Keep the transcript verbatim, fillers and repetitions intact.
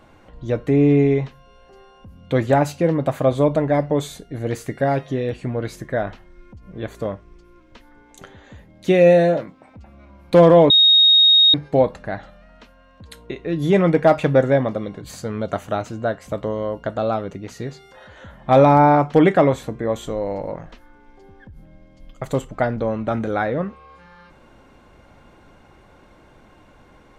γιατί το Γιάσκερ μεταφραζόταν κάπως υβριστικά και χιουμοριστικά, γι' αυτό. Και το ρο πότκα. Γίνονται κάποια μπερδέματα με τις μεταφράσεις, εντάξει, θα το καταλάβετε κι εσείς. Αλλά πολύ καλός ηθοποιός ο... αυτός που κάνει τον Dandelion.